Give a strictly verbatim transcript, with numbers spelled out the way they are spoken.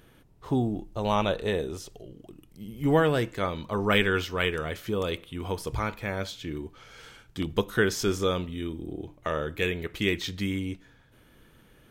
who Alana is. You are like um, a writer's writer. I feel like you host a podcast, you do book criticism, you are getting a P H D.